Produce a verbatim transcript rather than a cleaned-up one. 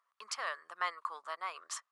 In turn, the men called their names.